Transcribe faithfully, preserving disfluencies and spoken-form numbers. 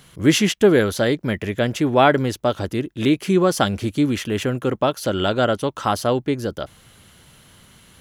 विशिश्ट वेवसायीक मॅट्रिकांची वाड मेजपाखातीर लेखी वा सांख्यिकी विश्लेशण करपाक सल्लागाराचो खासा उपेग जाता.